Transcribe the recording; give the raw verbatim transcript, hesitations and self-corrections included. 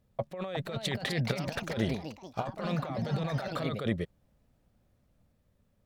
ଆପଣ ଏକ ଚିଠି ଡ୍ରାଫ୍ଟ କରି ଆପଣଙ୍କ ଆବେଦନ ଦାଖଲ କରିବେ।